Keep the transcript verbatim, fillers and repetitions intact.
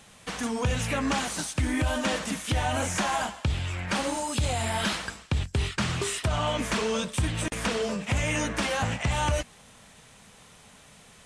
Du elsker mig, så skyerne de fjerner sig. Oh yeah. Stormflod, tyk tyfon, hatet der er det.